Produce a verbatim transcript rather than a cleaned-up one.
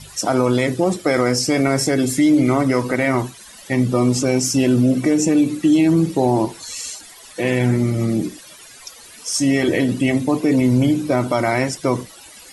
a lo lejos, pero ese no es el fin, ¿no? Yo creo. Entonces, si el buque es el tiempo, eh, si el, el tiempo te limita para esto,